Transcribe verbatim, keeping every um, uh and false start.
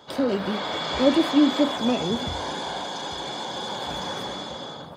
I'll just use this move.